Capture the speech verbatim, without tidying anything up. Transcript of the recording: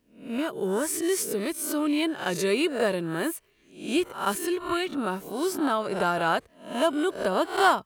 مےٚ اوس نہٕ سمِتھسونین عجٲیب گرن منٛز یتھۍ اصل پٲٹھۍ محفوظ نوادرات لبنک توقع۔